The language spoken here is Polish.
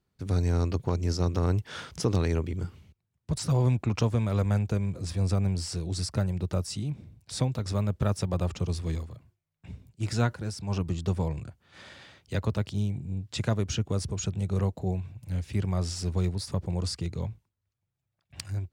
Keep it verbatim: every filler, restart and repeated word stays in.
wykonywania dokładnie zadań. Co dalej robimy? Podstawowym, kluczowym elementem związanym z uzyskaniem dotacji są tak zwane prace badawczo-rozwojowe. Ich zakres może być dowolny. Jako taki ciekawy przykład z poprzedniego roku firma z województwa pomorskiego